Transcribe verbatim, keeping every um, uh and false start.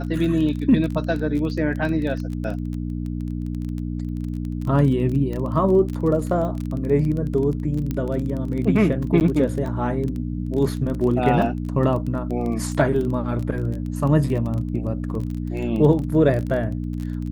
आते भी नहीं है क्योंकि उन्हें पता गरीबों से ऐंठा नहीं जा सकता। हाँ ये भी है। हाँ वो थोड़ा सा अंग्रेजी में दो तीन दवाइयाँ मेडिसिन को कुछ ऐसे हाई वो उसमें बोल के ना थोड़ा अपना स्टाइल मारते हुए, समझ गया मैं आपकी बात को, वो वो रहता है।